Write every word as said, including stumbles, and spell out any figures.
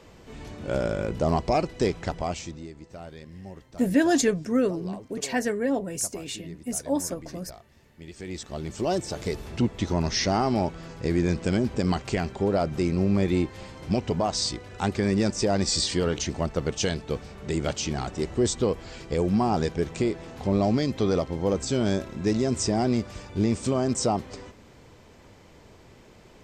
The village of Broome, which has a railway station, is also close. Mi riferisco all'influenza che tutti conosciamo evidentemente, ma che ancora ha dei numeri molto bassi. Anche negli anziani si sfiora il cinquanta per cento dei vaccinati, e questo è un male perché con l'aumento della popolazione degli anziani l'influenza